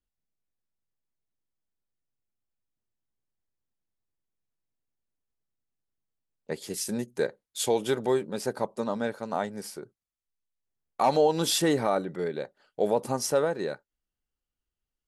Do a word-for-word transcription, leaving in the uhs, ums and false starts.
Ya, kesinlikle. Soldier Boy mesela Kaptan Amerika'nın aynısı. Ama onun şey hali böyle. O vatansever ya.